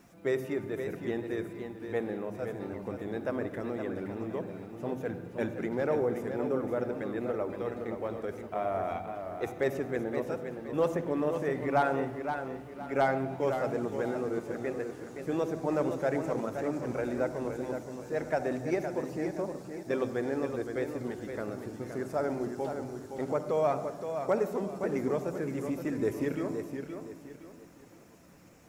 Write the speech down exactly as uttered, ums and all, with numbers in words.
especies de serpientes venenosas en el continente americano y en el mundo. Somos el, el primero o el segundo lugar, dependiendo del autor, en cuanto a especies venenosas. No se conoce gran, gran, gran cosa de los venenos de serpiente. Si uno se pone a buscar información, en realidad conocemos cerca del diez por ciento de los venenos de especies mexicanas. Eso se sabe muy poco. En cuanto a cuáles son peligrosas, es difícil decirlo.